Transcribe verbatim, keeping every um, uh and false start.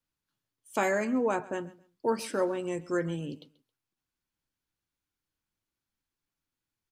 Firing a weapon or throwing a grenade.